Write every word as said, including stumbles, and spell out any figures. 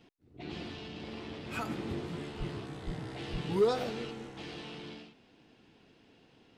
Ha. Whoa.